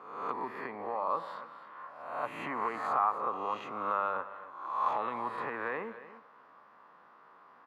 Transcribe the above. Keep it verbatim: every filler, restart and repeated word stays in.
The good thing was, a few weeks after launching the Collingwood T V,